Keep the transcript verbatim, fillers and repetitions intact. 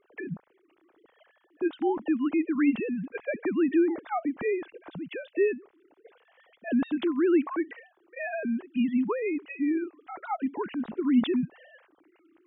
This won't duplicate the region, effectively doing a copy paste as we just did. And this is a really quick and easy way to uh, copy portions of the region